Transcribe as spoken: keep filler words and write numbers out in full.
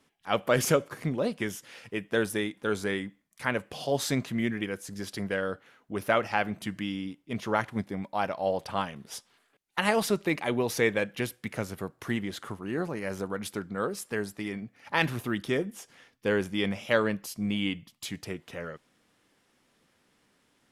out by South Cooking Lake is it. There's a there's a kind of pulsing community that's existing there without having to be interacting with them at all times. And I also think I will say that just because of her previous career, like as a registered nurse, there's the in, and her three kids, there is the inherent need to take care of.